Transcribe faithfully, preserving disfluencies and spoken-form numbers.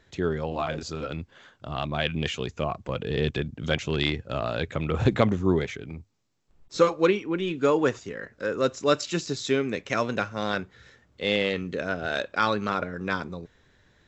materialize than um, I had initially thought, but it did eventually uh, come to come to fruition. So what do you what do you go with here? Uh, let's let's just assume that Calvin DeHaan and uh, Ali Mata are not in the.